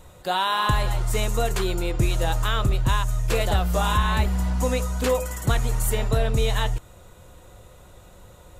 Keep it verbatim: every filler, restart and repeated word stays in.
Kai, sempre di mia vita a me a che da fai. Come tu, ma ti sempre mi a